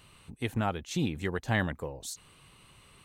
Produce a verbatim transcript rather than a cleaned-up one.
if not achieve, your retirement goals.